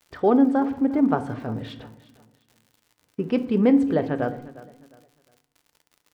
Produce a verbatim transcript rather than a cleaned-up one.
Zitronensaft mit dem Wasser vermischt. Sie gibt die Minzblätter dazu.